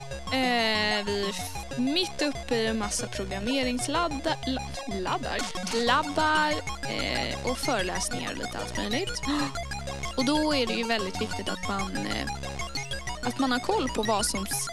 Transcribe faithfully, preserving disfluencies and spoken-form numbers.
Eh, vi är mitt uppe i en massa programmeringsladdar, laddar, labbar eh, och föreläsningar och lite allt möjligt. Och då är det ju väldigt viktigt att man, eh, att man har koll på vad som